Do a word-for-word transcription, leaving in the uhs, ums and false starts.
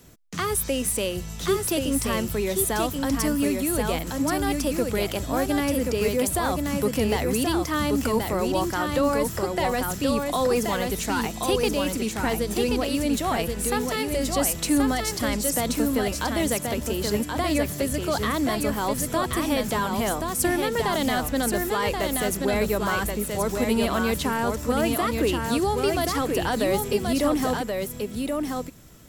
As they say, keep As taking say, time for yourself until you're you again. Why not take a break and organize a day with yourself? Book in that reading time, go for a walk outdoors, cook that recipe you've always wanted to try. Take a day to be present doing what you enjoy. Sometimes there's just too much time spent fulfilling others' expectations that your physical and mental health start to head downhill. So remember that announcement on the flight that says wear your mask before putting it on your child? Well, exactly. You won't be much help to others if you don't help others if you don't help